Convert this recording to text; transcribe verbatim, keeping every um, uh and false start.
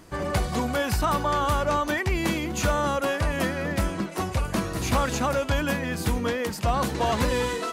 Dumesa marameni chare char char vele sumes das pahe